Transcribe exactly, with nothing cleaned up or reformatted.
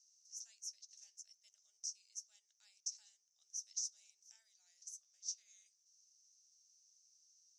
the Slate Switch events I've been onto is when I turn on the switch to my own fairy lights on my tree.